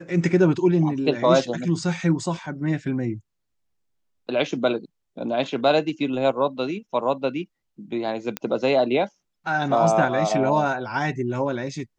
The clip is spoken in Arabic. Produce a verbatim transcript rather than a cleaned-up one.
انت كده بتقول ان حطيت العيش الفوائد هنا. اكله صحي وصح ب مية في المية. العيش البلدي، لان العيش البلدي فيه اللي هي الرده دي، فالرده دي ب- يعني زي بتبقى زي الياف. ف انا قصدي على العيش اللي هو العادي، اللي هو العيش